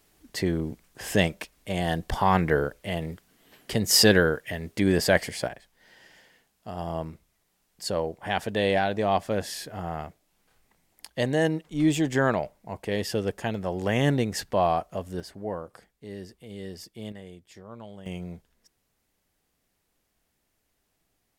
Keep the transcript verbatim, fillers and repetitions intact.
to think and ponder and consider and do this exercise. Um, so half a day out of the office, uh, and then use your journal. Okay. So the kind of the landing spot of this work is, is in a journaling